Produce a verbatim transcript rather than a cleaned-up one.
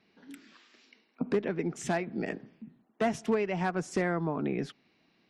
a bit of excitement. Best way to have a ceremony is